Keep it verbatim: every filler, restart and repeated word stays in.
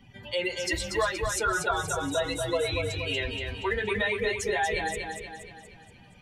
And it's just great served on some lettuce leaves, and we're going to be making it today.